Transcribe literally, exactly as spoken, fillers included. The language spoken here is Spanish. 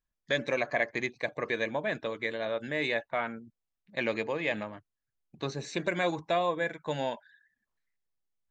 dentro de las características propias del momento, porque en la Edad Media estaban en lo que podían nomás. Entonces siempre me ha gustado ver como